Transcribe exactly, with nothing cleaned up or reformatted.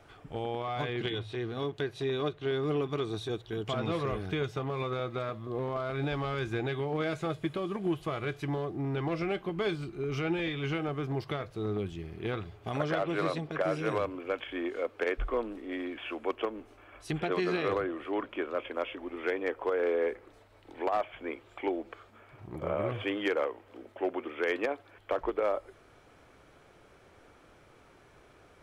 Otkrio si, opet si otkrio, vrlo brzo si otkrio. Pa dobro, htio sam malo da, ali nema veze. Nego, ja sam vas pitao drugu stvar, recimo, ne može neko bez žene ili žena bez muškarca da dođe, jel? Pa može ako se simpatizira. Kažem vam, znači, petkom i subotom se održavaju žurke, znači, našeg udruženja koje je vlasni klub swingera u klubu udruženja, tako da